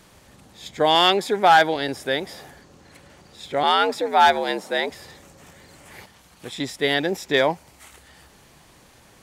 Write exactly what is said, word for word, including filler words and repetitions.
Strong survival instincts. Strong survival instincts. But she's standing still.